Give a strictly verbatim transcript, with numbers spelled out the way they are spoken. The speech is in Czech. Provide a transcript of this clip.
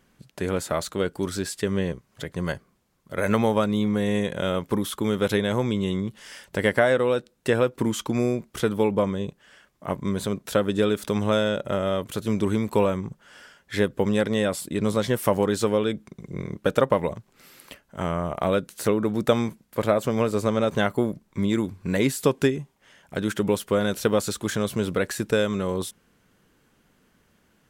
tyhle sázkové kurzy s těmi, řekněme, renomovanými průzkumy veřejného mínění, tak jaká je role těchto průzkumů před volbami? A my jsme třeba viděli v tomhle před tím druhým kolem, že poměrně jednoznačně favorizovali Petra Pavla. Ale celou dobu tam pořád jsme mohli zaznamenat nějakou míru nejistoty, ať už to bylo spojené třeba se zkušenostmi s Brexitem nebo s